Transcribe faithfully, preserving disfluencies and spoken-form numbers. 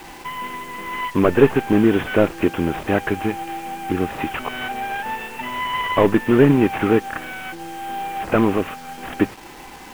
Мъдрецът намира щастието навсякъде и във всичко. А обикновеният човек само в